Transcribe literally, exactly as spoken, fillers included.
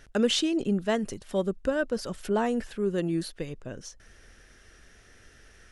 a machine invented for the purpose of flying through the newspapers.